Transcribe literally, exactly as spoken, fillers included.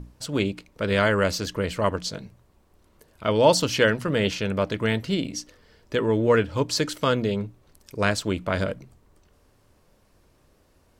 last week by the I R S's Grace Robertson. I will also share information about the grantees that were awarded Hope six funding last week by H U D.